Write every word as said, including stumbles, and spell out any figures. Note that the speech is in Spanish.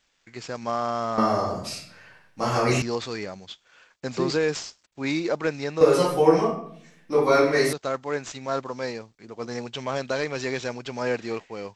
que sea más, más habilidoso, digamos. Sí, Entonces fui aprendiendo de esa forma, lo cual me hizo estar por encima del promedio, y lo cual tenía mucho más ventaja y me hacía que sea mucho más divertido el juego.